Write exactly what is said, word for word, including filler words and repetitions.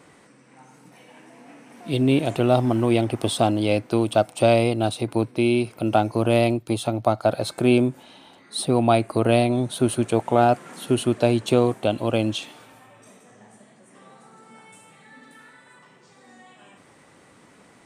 Ini adalah menu yang dipesan, yaitu capcay, nasi putih, kentang goreng, pisang bakar es krim, siomay goreng, susu coklat, susu teh hijau, dan orange.